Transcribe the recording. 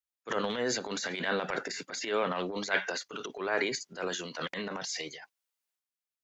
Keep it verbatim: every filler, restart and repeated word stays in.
però només aconseguiran la participació en alguns actes protocol·laris de l'Ajuntament de Marsella.